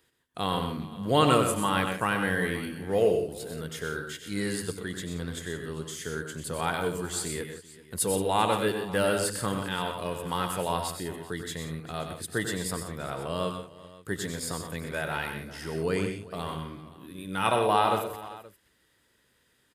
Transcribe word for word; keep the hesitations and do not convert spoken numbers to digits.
Um, one of my primary roles in the church is the preaching ministry of Village Church, and so I oversee it. And so a lot of it does come out of my philosophy of preaching, uh, because preaching is something that I love. Preaching is something that I enjoy. Um, not a lot of